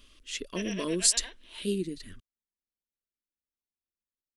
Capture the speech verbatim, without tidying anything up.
She almost hated him.